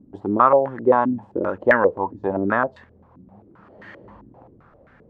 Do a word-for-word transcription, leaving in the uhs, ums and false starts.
There's the model again, uh, the camera focusing on that.